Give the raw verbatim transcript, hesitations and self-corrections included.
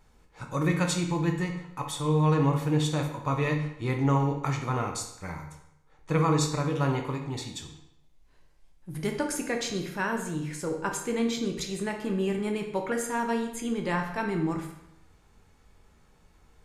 Odvykací pobyty absolvovali morfinisté v Opavě jednou až dvanáctkrát. Trvaly zpravidla několik měsíců. V detoxikačních fázích jsou abstinenční příznaky mírněny poklesávajícími dávkami morf...